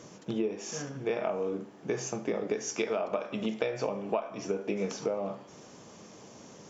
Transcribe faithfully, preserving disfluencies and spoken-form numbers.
yes mm. then I will that's something I'll get scared lah but it depends on what is the thing as well lah